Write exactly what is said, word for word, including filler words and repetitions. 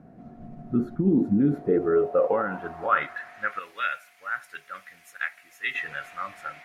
The school's newspaper, the Orange and White, nevertheless blasted Duncan's accusation as nonsense.